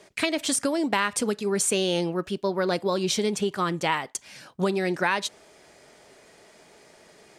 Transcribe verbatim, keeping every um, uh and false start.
kind of just going back to what you were saying, where people were like, well, you shouldn't take on debt when you're in grad